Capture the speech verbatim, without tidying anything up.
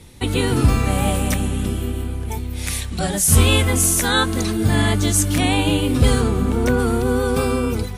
you, babe, but I see there's something I just can't do.